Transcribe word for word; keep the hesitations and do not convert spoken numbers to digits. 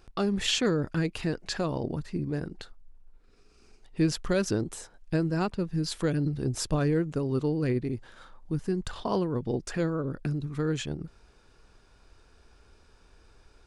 I'm sure I can't tell what he meant. His presence and that of his friend inspired the little lady with intolerable terror and aversion.